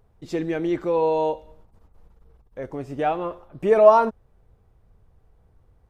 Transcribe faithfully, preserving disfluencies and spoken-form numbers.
Dice il mio amico, eh, come si chiama? Piero An...